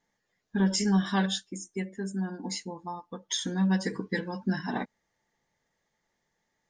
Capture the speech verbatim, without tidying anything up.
Rodzina Halszki z pietyzmem usiłowała podtrzymywać jego pierwotny charakter.